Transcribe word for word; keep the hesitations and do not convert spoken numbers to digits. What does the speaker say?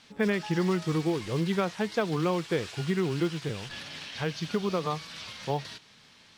팬에 기름을 두르고 연기가 살짝 올라올 때 고기를 올려주세요. 잘 지켜보다가 어?